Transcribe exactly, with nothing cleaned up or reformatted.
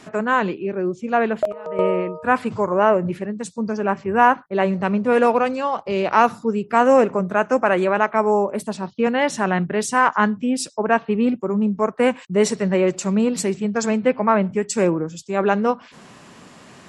peatonal y reducir la velocidad del tráfico rodado en diferentes puntos de la ciudad, el Ayuntamiento de Logroño eh, ha adjudicado el contrato para llevar a cabo estas acciones a la empresa Antis Obra Civil por un importe de setenta y ocho mil seiscientos veinte coma veintiocho euros. Estoy hablando